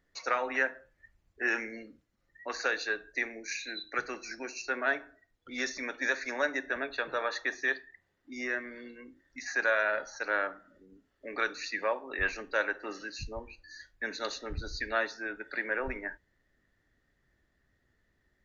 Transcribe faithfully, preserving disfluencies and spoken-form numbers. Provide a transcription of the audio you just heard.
Austrália, um, ou seja, temos para todos os gostos também, e acima de tudo a Finlândia também, que já me estava a esquecer, e, um, e será, será um grande festival, é juntar a todos esses nomes, temos nossos nomes nacionais de, de primeira linha.